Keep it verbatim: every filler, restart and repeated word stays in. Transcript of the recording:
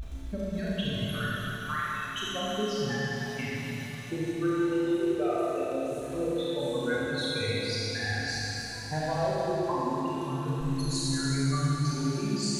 Coming up to the earth, to bump this man in, is briefly about the float all around his face as, have I the honor to find him into Sumerian lines?